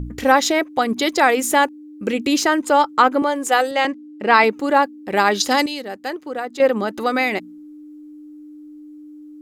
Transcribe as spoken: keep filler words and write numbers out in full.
अठराशें पंचेचाळीसांत ब्रिटिशांचो आगमन जाल्ल्यान रायपूराक राजधानी रतनपूराचेर म्हत्व मेळ्ळें.